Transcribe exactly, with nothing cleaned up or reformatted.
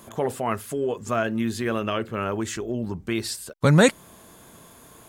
qualifying for the New Zealand Open. I wish you all the best. When make